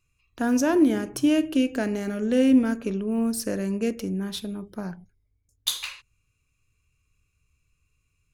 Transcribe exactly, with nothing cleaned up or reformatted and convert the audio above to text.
Tanzania tye ki ka neno lee ma kilwongo Serengeti National Park.